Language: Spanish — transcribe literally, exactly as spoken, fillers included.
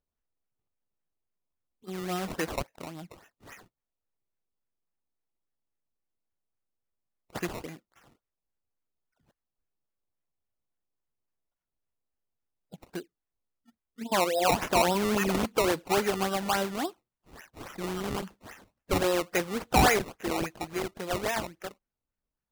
Non, c'est forcément. Sí, sí. Sí. No, hasta un hilito de pollo nada más, ¿no? Sí. Pero ¿te gusta este, o que, que vaya a aventar